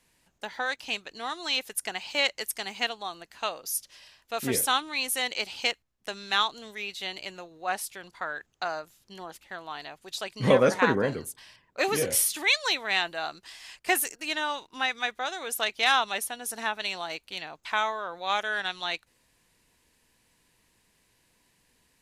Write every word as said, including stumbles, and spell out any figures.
the hurricane, but normally if it's going to hit, it's going to hit along the coast. But for yeah. some reason, it hit the mountain region in the western part of North Carolina, which like never oh, that's happens. Pretty random. It was yeah. extremely random because, you know, my, my brother was like, yeah, my son doesn't have any like, you know, power or water. And I'm like,